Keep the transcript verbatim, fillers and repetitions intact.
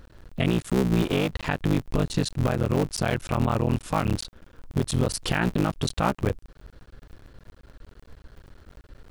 Any food we ate had to be purchased by the roadside from our own funds, which was scant enough to start with.